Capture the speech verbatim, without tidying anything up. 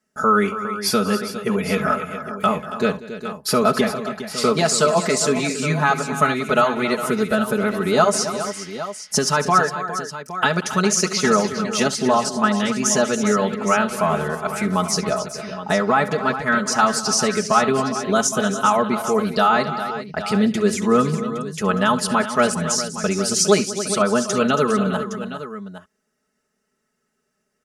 hurry so that it would hit her. Oh, good. So, okay. So, yeah, so, okay, so you, you have it in front of you, but I'll read it for the benefit of everybody else. It says, Hi, Bart. I'm a twenty-six-year-old who just lost my ninety-seven-year-old grandfather a few months ago. I arrived at my parents' house to say goodbye to him less than an hour before he died. I came into his room to announce my presence, but he was asleep, so I went to another room in the